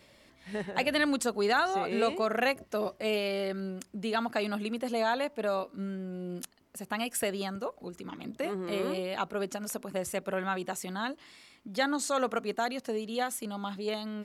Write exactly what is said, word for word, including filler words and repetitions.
Hay que tener mucho cuidado, ¿sí? Lo correcto, eh, digamos que hay unos límites legales, pero mmm, se están excediendo últimamente, uh-huh. eh, aprovechándose pues de ese problema habitacional. Ya no solo propietarios, te diría, sino más bien